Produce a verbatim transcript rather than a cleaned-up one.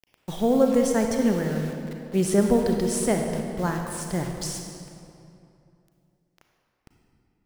The whole of this itinerary resembled a descent of black steps.